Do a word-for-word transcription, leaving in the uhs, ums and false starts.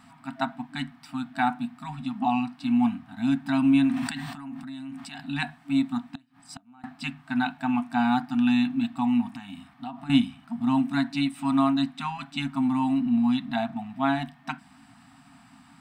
กตับปกิจทวยกาปิกรุยบอลจิมอนหรือตรเมียนกิจพรมเปรียงเจและปีปฏิสมาชิกคณะกรรมการตนเลเมกองโนเตดอปีกำรงประจิโฟนอนได้โจเจียกำรงมวยได้บ่งไว้ตัก